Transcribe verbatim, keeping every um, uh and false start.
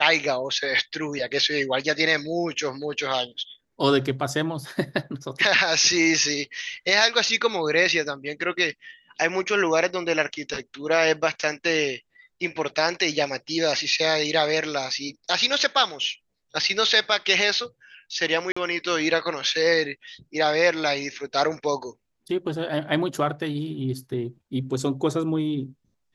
caiga o se destruya, que eso igual ya tiene muchos, muchos años. O de que pasemos nosotros. Sí, sí. Es algo así como Grecia también. Creo que hay muchos lugares donde la arquitectura es bastante importante y llamativa, así sea de ir a verla, así, así no sepamos, así no sepa qué es eso, sería muy bonito ir a conocer, ir a verla y disfrutar un poco. Sí, pues hay, hay mucho arte allí y, este, y pues son cosas muy,